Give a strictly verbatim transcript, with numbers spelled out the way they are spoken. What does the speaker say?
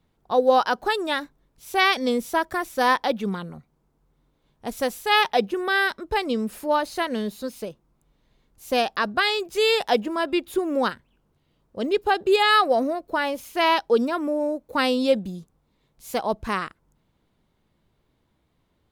ɔwɔ akwanya sɛ ne nsa ka saa adwuma no. Ɛsɛ sɛ adwuma mpanimfoɔ hyɛ no nso sɛ, sɛ aban gye adwuma bi to mu a, onipa biara wɔ ho kwan sɛ onya mu kwan yɛ bi, sɛ ɔpɛ a.